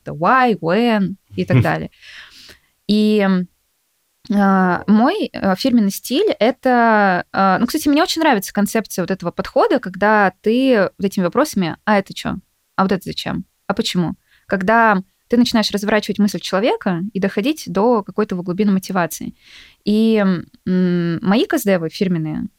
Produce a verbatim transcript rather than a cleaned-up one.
why, when и так далее. И мой фирменный стиль — это... Ну, кстати, мне очень нравится концепция вот этого подхода, когда ты вот этими вопросами «а это что? А вот это зачем? А почему?» Когда ты начинаешь разворачивать мысль человека и доходить до какой-то глубины мотивации. И мои каздевы фирменные,